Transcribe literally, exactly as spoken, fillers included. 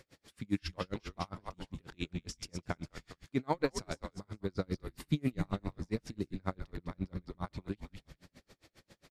viel Steuern sparen, viel reinvestieren kann. Genau deshalb machen wir seit vielen Jahren sehr viele Inhalte gemeinsam mit Martin Rieck.